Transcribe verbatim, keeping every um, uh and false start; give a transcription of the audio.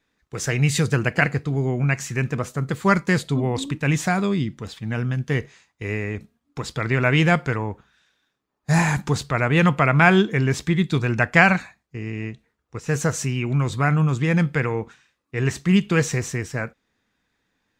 pues a inicios del Dakar, que tuvo un accidente bastante fuerte, estuvo uh-huh. hospitalizado y pues finalmente eh, pues perdió la vida, pero ah, pues para bien o para mal, el espíritu del Dakar, eh, pues es así, unos van, unos vienen, pero el espíritu es ese, o sea,